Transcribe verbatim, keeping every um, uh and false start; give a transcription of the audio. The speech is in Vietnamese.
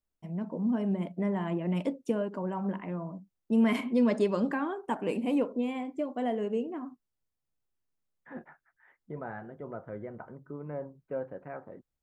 nó cũng hơi mệt nên là dạo này ít chơi cầu lông lại rồi. Nhưng mà nhưng mà chị vẫn có tập luyện thể dục nha, chứ không phải là lười biếng đâu. Nhưng mà nói chung là thời gian rảnh cứ nên chơi thể thao thể